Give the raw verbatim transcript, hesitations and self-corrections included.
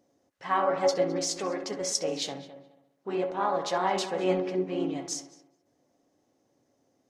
Power has been restored to the station. We apologize for the inconvenience.